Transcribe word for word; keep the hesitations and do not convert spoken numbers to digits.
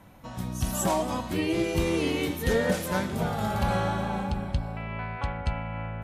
Sono qui